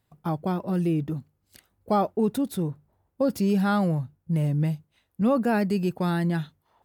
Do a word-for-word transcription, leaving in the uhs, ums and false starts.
akwa ọlaedo. Kwa ụtụtụ otu ihe ahụ na-eme, n'oge adịghịkwa anya